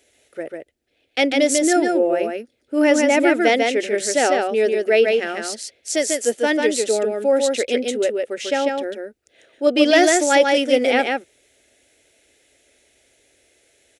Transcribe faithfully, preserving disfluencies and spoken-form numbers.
And Miss Milroy, who has never ventured herself near the great house since the thunderstorm forced her into it for shelter, will be less likely than ever